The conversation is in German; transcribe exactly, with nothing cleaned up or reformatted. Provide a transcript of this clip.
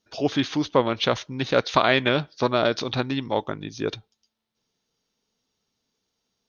Profifußballmannschaften nicht als Vereine, sondern als Unternehmen organisiert.